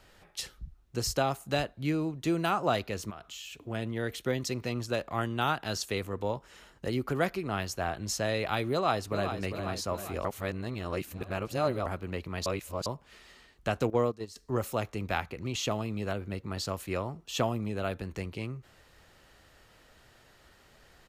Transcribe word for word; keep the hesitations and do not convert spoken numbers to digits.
the stuff that you do not like as much. When you're experiencing things that are not as favorable, that you could recognize that and say, I realize what realize I've been making myself feel. Friending, you know, like I've been making myself feel. That the world is reflecting back at me, showing me that I've been making myself feel, showing me that I've been thinking.